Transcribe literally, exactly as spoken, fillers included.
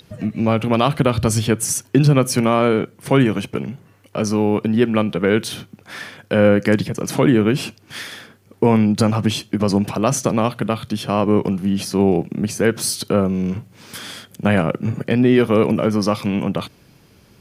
mal drüber nachgedacht, dass ich jetzt international volljährig bin. Also in jedem Land der Welt äh, gelte ich jetzt als volljährig. Und dann habe ich über so ein paar Laster nachgedacht, die ich habe und wie ich so mich selbst ähm, naja, ernähre und all so Sachen und dachte,